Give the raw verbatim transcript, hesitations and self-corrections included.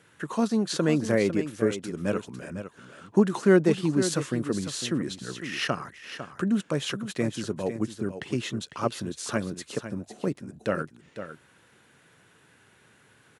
After causing some anxiety at first to the medical men, who declared that he was suffering from a serious nervous shock, produced by circumstances about which their patient's obstinate silence kept them quite in the dark,